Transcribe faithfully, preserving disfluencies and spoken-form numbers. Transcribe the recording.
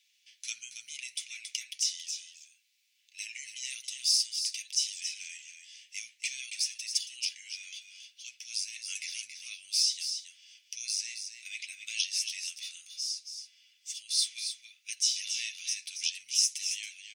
Comme mille étoiles captives, la lumière dansante captivait l'œil, et au cœur de cette étrange lueur reposait un grimoire ancien, posé avec la majesté d'un prince. François, attiré par cet objet mystérieux,